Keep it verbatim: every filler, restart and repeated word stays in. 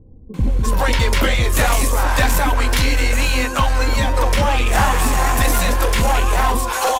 Bringing bands out, that's how we get it in, only at the White House. This is the White House.